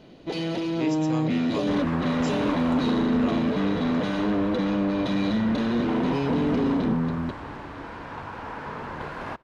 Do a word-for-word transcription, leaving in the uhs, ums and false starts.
Please tell me what